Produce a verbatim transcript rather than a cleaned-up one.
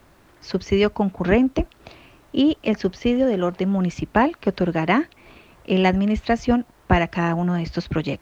subsidio concurrente y el subsidio del orden municipal que otorgará la administración para cada uno de estos proyectos.